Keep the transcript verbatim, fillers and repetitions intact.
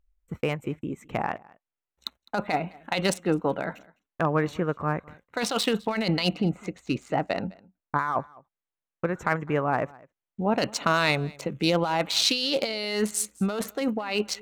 The Fancy Feast cat. Okay, I just Googled her. Oh, what does she look like? First of all, she was born in nineteen sixty-seven. Wow. What a time to be alive. What a time to be alive. She is mostly white,